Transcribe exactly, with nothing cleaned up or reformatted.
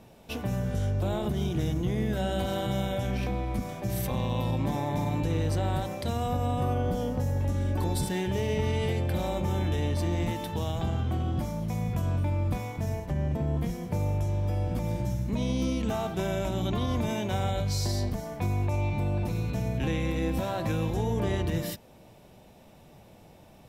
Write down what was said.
Parmi les nuages, formant des atolls, constellés comme les étoiles. Ni labeur, ni menace, les vagues roulent et défilent.